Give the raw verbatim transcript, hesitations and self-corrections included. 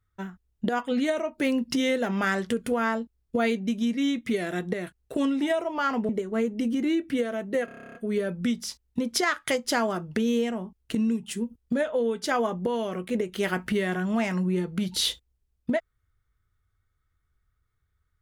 dok lyeto piny tye lamal tutwal wa i digiri pyera adek kun lyeto man wa i digiri pyera adek wiye abic ni cakke cawa abiro ki nucu me o cawa aboro ki dakika pyera angwen wiye abic